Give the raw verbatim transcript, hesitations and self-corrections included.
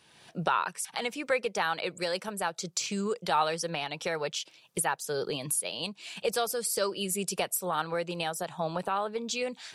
box. And if you break it down, it really comes out to two dollars a manicure, which is absolutely insane. It's also so easy to get salon-worthy nails at home with Olive and June.